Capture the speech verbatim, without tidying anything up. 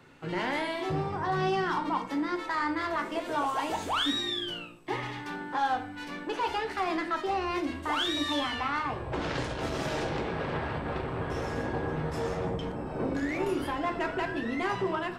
นะอะไรอ่ะออมบอกจะหน้าตาน่ารักเรียบร้อยเออไม่เคยแกล้งใครเลยนะคะพี่แอนฟ้าดินเป็นพยานได้ฟ้าแลบๆอย่างนี้น่ากลัวนะคะ